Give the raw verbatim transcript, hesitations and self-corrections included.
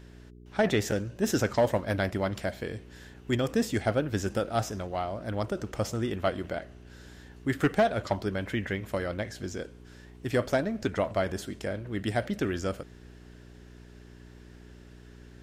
Hi Jason, this is a call from N ninety-one Cafe. We noticed you haven't visited us in a while and wanted to personally invite you back. We've prepared a complimentary drink for your next visit. If you're planning to drop by this weekend, we'd be happy to reserve a